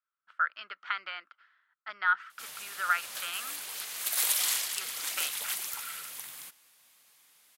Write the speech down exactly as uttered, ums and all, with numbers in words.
for independent enough to do the right thing is fake.